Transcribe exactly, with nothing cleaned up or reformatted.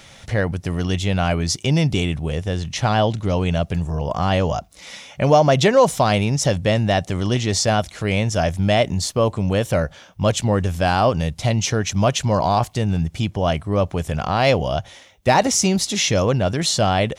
paired with the religion I was inundated with as a child growing up in rural Iowa. And while my general findings have been that the religious South Koreans I've met and spoken with are much more devout and attend church much more often than the people I grew up with in Iowa, data seems to show another side